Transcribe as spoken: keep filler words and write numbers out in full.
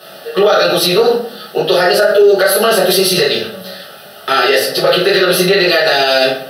keluarkan kursi itu untuk hanya satu customer, satu sesi saja. Ah, yes, coba kita kena bersedia dengan uh,